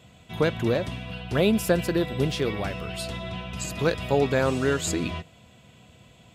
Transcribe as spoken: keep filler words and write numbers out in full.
Equipped with rain-sensitive windshield wipers, split fold-down rear seat,